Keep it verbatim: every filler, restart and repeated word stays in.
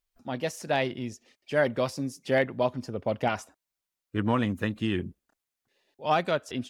My guest today is Jared Gossens. Jared, welcome to the podcast. Good morning. Thank you. Well, I got introduced